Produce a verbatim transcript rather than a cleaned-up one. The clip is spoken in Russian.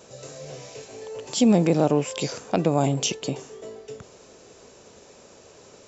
тима белорусских одуванчики